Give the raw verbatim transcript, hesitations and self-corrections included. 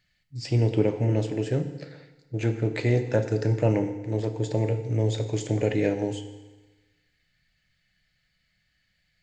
si no tuviera como una solución, yo creo que tarde o temprano nos acostumbra- nos acostumbraríamos.